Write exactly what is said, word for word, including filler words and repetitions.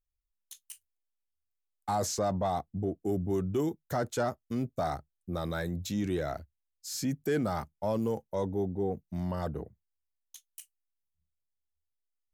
Asaba bụ obodo kacha nta na Naịjirịa site na ọnụ ọgụgụ mmadụ.